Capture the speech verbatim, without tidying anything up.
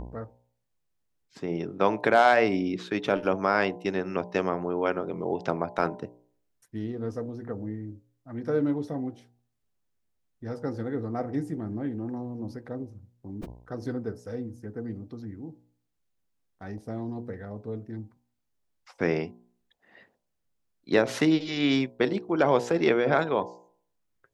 Ah, Sí, Don't Cry y Sweet Child of Mine tienen unos temas muy buenos que me gustan bastante. sí, esa música muy, a mí también me gusta mucho. Y esas canciones que son larguísimas, ¿no? Y uno no, no se cansa. Son canciones de seis, siete minutos y uh, ahí está uno pegado todo el tiempo. Sí. Y así, películas o series, ¿ves algo?